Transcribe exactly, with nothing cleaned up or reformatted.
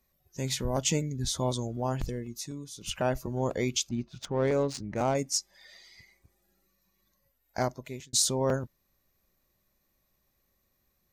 Thanks for watching. This was Omar thirty-two. Subscribe for more H D tutorials and guides. Application Store.